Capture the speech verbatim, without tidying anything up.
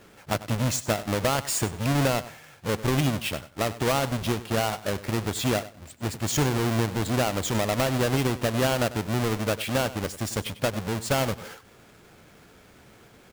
attivista Novax di una eh, provincia, l'Alto Adige, che ha, eh, credo sia, l'espressione non innervosirà, ma insomma la maglia nera italiana per numero di vaccinati, la stessa città di Bolzano,